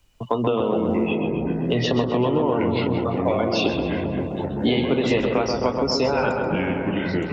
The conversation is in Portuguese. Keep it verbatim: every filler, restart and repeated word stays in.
Fandom, a gente chama pelo nome, pacote. E aí, por exemplo, classifica você, ah,